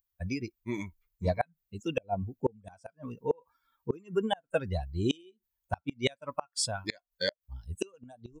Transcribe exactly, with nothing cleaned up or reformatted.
diri, mm-hmm. ya kan? Itu dalam hukum dasarnya. Oh, oh ini benar terjadi, tapi dia terpaksa. Yeah, yeah. Nah, itu nah, di